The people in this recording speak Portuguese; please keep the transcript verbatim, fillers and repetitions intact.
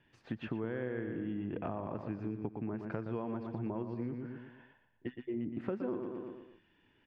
streetwear e ah, às vezes um pouco mais casual, mais formalzinho. E, e fazer.